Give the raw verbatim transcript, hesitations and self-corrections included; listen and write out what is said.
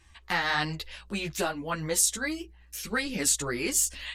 And we've done one mystery, three histories,